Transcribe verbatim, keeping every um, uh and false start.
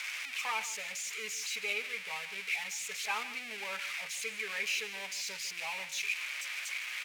process is today regarded as the founding work of figurational sociology.